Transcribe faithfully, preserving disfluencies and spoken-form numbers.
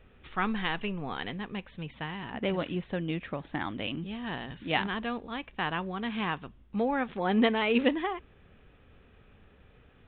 from having one, and that makes me sad. They want you so neutral sounding. Yes. Yeah. And I don't like that. I want to have more of one than I even have.